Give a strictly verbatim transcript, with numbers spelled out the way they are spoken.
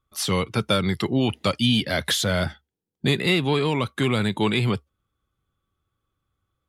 katsoo tätä niin kuin uutta I X:ää, niin ei voi olla kyllä niin kuin ihme